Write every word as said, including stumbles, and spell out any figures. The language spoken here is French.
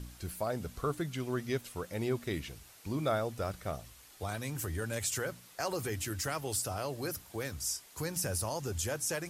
To find the perfect jewelry gift for any occasion, Blue Nile dot com. Planning for your next trip? Elevate your travel style with Quince. Quince has all the jet-setting